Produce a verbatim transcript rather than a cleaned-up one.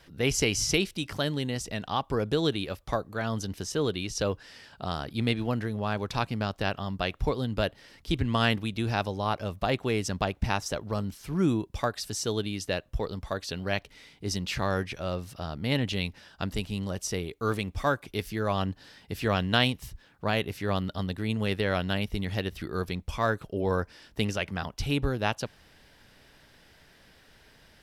They say safety, cleanliness, and operability of park grounds and facilities. So uh, you may be wondering why we're talking about that on Bike Portland, but keep in mind we do have a lot of bikeways and bike paths that run through parks facilities that Portland Parks and Rec is in charge of uh, managing. I'm thinking, let's say Irving Park. If you're on if you're on ninth, right? If you're on on the Greenway there on ninth and you're headed through Irving Park, or things like Mount Tabor, that's a